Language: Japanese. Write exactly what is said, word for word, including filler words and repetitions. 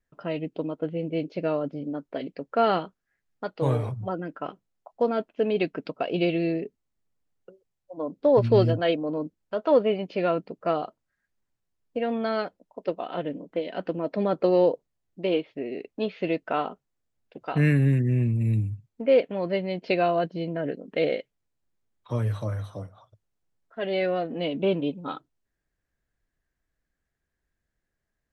変えるとまた全然違う味になったりとか、あと、はいはい。まあなんか、ココナッツミルクとか入れるものと、そうじゃうん。ないものだと全然違うとか、いろんなことがあるので、あとまあトマトベースにするかとか、うんうんうんうん。で、もう全然違う味になるので、はいはいはいはカレーはね、便利な